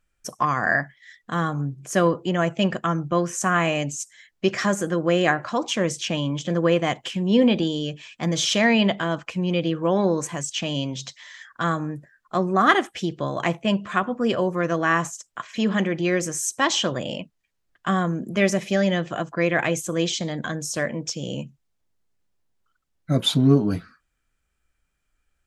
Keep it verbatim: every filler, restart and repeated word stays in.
are. Um, so, you know, I think on both sides, because of the way our culture has changed and the way that community and the sharing of community roles has changed, um, a lot of people, I think probably over the last few hundred years especially, um, there's a feeling of, of greater isolation and uncertainty. Absolutely.